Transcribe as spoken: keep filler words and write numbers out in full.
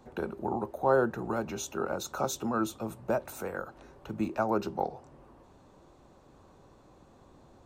were required to register as customers of Betfair to be eligible.